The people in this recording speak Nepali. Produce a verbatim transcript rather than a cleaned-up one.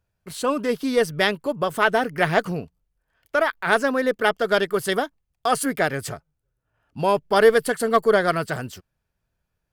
वर्षौँदेखि यस ब्याङ्कको वफादार ग्राहक हुँ, तर आज मैले प्राप्त गरेको सेवा अस्वीकार्य छ। म पर्यवेक्षकसँग कुरा गर्न चाहन्छु!